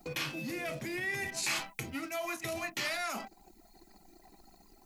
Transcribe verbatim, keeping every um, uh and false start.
Yeah, bitch, you know it's going down.